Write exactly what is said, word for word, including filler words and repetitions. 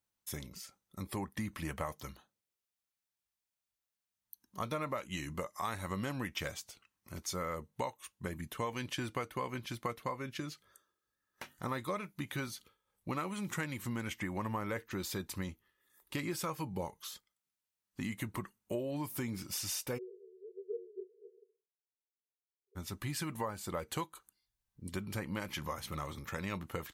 things and thought deeply about them. I don't know about you, but I have a memory chest. It's a box, maybe twelve inches by twelve inches by twelve inches. And I got it because when I was in training for ministry, one of my lecturers said to me, get yourself a box that you can put all the things that sustain. That's a piece of advice that I took. It didn't take much advice when I was in training, I'll be perfect.